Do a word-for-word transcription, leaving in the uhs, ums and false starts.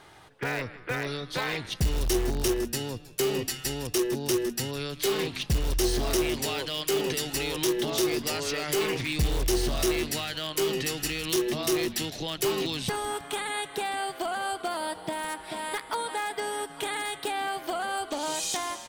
Eu tenho que tu, eu tenho que tu. Só linguadão no teu grilo, tu chega se arrepiou. Só linguadão no teu grilo, tu grito quando usa. Do que que eu vou botar? Na onda do que que eu vou botar?